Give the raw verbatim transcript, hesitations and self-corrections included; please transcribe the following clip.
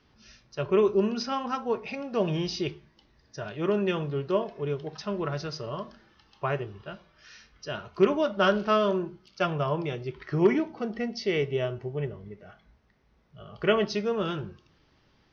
자, 그리고 음성하고 행동 인식. 자, 요런 내용들도 우리가 꼭 참고를 하셔서 봐야 됩니다. 자, 그러고 난 다음 장 나오면 이제 교육 콘텐츠에 대한 부분이 나옵니다. 어, 그러면 지금은